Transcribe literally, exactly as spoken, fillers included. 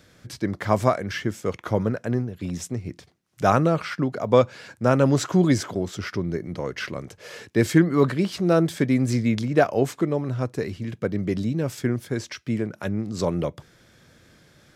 Mit dem Cover Ein Schiff wird kommen einen Riesenhit. Danach schlug aber Nana Mouskouris große Stunde in Deutschland. Der Film über Griechenland, für den sie die Lieder aufgenommen hatte, erhielt bei den Berliner Filmfestspielen einen Sonderpreis.